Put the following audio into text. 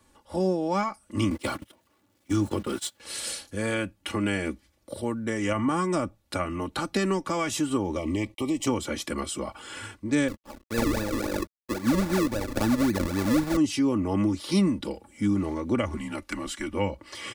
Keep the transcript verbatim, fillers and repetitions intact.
方は人気あるということです。えー、っとねこれ山形の立川酒造がネットで調査してますわ。で、えー、にじゅう代さんじゅう代の日本酒を飲む頻度いうのがグラフになってますけど、